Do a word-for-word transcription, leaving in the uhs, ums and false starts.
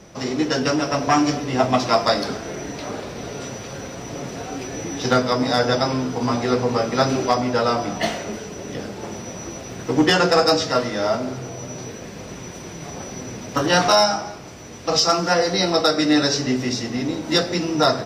Ini dan kami akan panggil pihak maskapai itu. Sedang kami adakan pemanggilan-pemanggilan untuk kami dalami. Ya. Kemudian rekan-rekan sekalian, ternyata tersangka ini yang notabene residivis ini, ini dia pintar.